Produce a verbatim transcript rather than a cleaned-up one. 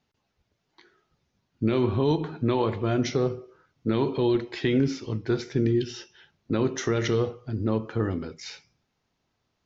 No hope, no adventure, no old kings or destinies, no treasure and no pyramids.